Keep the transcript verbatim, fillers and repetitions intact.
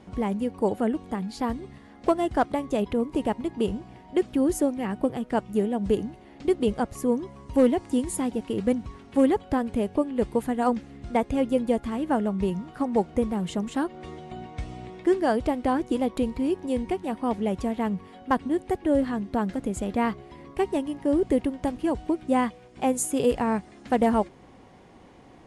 lại như cũ vào lúc tảng sáng. Quân Ai Cập đang chạy trốn thì gặp nước biển. Đức Chúa xô ngã quân Ai Cập giữa lòng biển. Nước biển ập xuống, vùi lấp chiến xa và kỵ binh, vùi lấp toàn thể quân lực của Pharaoh đã theo dân Do Thái vào lòng biển, không một tên nào sống sót. Cứ ngỡ rằng đó chỉ là truyền thuyết, nhưng các nhà khoa học lại cho rằng mặt nước tách đôi hoàn toàn có thể xảy ra. Các nhà nghiên cứu từ Trung tâm Khí học Quốc gia N C A R và Đại học